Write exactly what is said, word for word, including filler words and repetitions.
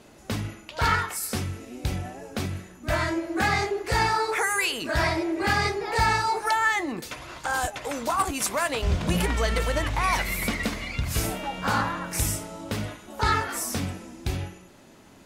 Bats! Run, run, go! Hurry! Run, run, go! Run! Uh, while he's running, we can blend it with an F. Ox.